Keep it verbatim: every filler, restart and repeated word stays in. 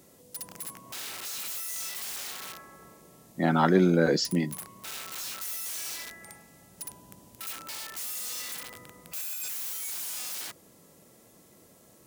يعني عليه الاسمين.